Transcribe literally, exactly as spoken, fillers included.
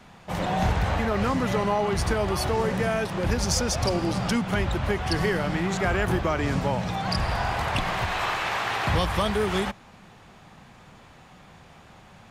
You know, numbers don't always tell the story, guys, but his assist totals do paint the picture here. I mean, he's got everybody involved. Well, Thunder lead.